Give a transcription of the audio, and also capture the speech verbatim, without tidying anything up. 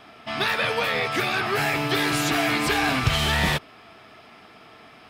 Maybe we could ring this chains and